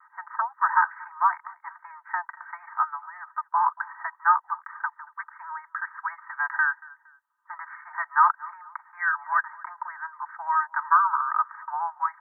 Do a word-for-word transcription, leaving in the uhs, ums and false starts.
and so perhaps she might, if the enchanted face on the lid of the box had not looked so bewitchingly persuasive at her, and if she had not seemed to hear more distinctly than before the murmur of small voices.